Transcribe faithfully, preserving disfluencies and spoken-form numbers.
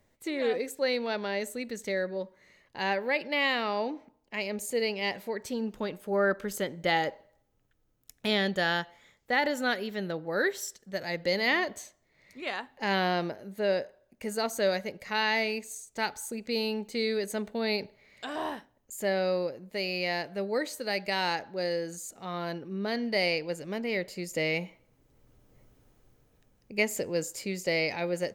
to yeah. explain why my sleep is terrible. Uh, right now, I am sitting at fourteen point four percent debt. And uh, that is not even the worst that I've been at. Yeah. Um. The Because also, I think Kai stopped sleeping, too, at some point. Ugh. So the uh, the worst that I got was on Monday. Was it Monday or Tuesday? I guess it was Tuesday. I was at